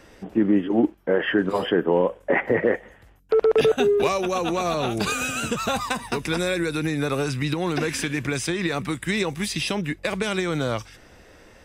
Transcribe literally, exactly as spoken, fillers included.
地皮书，呃，时装chez toi. Waouh, waouh, waouh. Donc la nana lui a donné une adresse bidon, le mec s'est déplacé, il est un peu cuit et en plus il chante du Herbert Léonard.